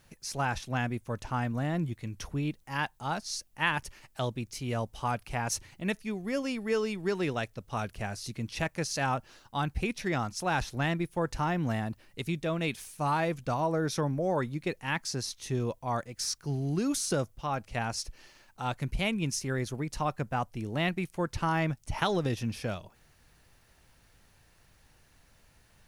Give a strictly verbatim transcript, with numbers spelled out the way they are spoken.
slash Land Before Time Land. You can tweet at us at L B T L Podcast. And if you really, really, really like the podcast, you can check us out on Patreon slash Land Before Time Land. If you donate five dollars or more, you get access to our exclusive podcast uh, companion series where we talk about the Land Before Time television show.